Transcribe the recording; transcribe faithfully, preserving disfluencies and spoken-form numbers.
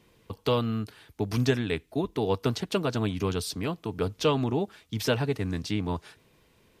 어떤 뭐 문제를 냈고 또 어떤 채점 과정이 이루어졌으며 또 몇 점으로 입사를 하게 됐는지 뭐